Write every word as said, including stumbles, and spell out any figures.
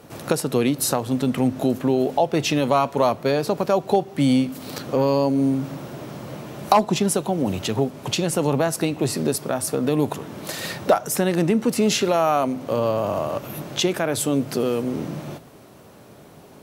căsătoriți sau sunt într-un cuplu, au pe cineva aproape sau poate au copii, um, au cu cine să comunice, cu, cu cine să vorbească inclusiv despre astfel de lucruri. Dar să ne gândim puțin și la uh, cei care sunt uh,